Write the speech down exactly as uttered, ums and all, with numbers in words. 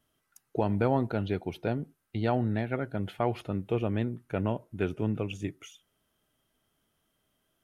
Quan veuen que ens hi acostem, hi ha un negre que ens fa ostentosament que no des d'un dels jeeps.